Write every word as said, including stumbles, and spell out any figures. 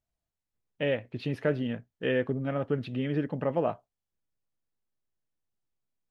É, que tinha escadinha. É, quando não era na Planet Games, ele comprava lá.